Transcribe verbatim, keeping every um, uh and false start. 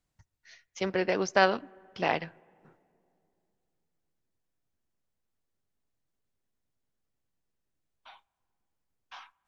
¿Siempre te ha gustado? Claro.